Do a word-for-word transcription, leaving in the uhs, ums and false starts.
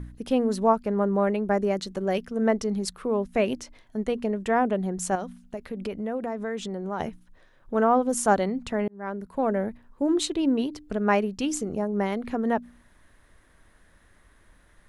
The king was walking one morning by the edge of the lake, lamenting his cruel fate, and thinking of drowning himself, that could get no diversion in life, when all of a sudden, turning round the corner, whom should he meet but a mighty decent young man coming up